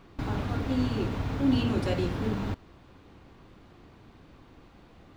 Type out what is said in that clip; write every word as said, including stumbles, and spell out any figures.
ขอโทษพี่พรุ่งนี้หนูจะดีขึ้น